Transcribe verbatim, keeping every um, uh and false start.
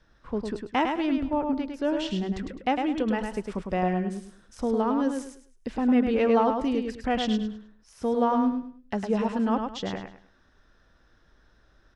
equal to every important exertion and to every domestic forbearance, so long as, if I may be allowed the expression, so long as you have an object.